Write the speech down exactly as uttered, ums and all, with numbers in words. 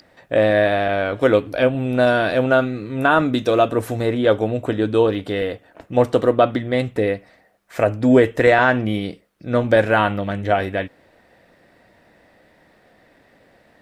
Eh, quello è un, è una- un ambito, la profumeria, comunque gli odori che molto probabilmente fra due o tre anni non verranno mangiati dagli